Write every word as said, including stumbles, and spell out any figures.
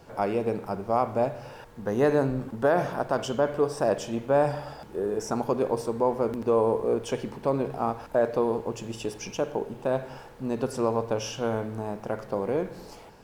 A jeden, A dwa, B, B jeden, B, a także B plus E, czyli B y, samochody osobowe do trzy i pół tony, a E to oczywiście z przyczepą i T docelowo też y, traktory.